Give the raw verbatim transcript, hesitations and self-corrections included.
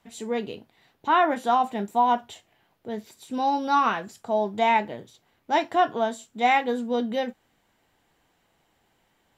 rigging. Pirates often fought with small knives called daggers. Like cutlass, daggers were good